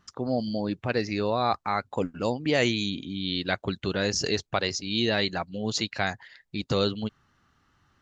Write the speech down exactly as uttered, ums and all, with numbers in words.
como muy parecido a, a Colombia y, y la cultura es, es parecida y la música y todo es muy